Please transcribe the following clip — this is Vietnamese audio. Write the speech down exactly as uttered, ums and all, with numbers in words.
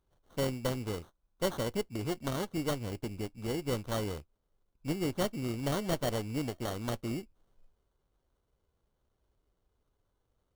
Tom Banger có sở thích bị hút máu khi quan hệ tình dục với vampire. Những người khác nghiện máu ma cà rồng như một loại ma túy.